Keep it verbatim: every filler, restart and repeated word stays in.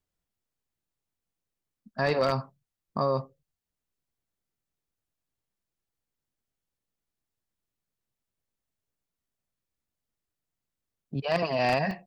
ايوه اه. اه. ياه.